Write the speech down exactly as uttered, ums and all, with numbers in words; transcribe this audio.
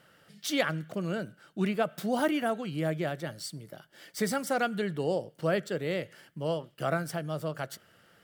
지 않고는 우리가 부활이라고 이야기하지 않습니다. 세상 사람들도 부활절에 뭐 계란 삶아서 같이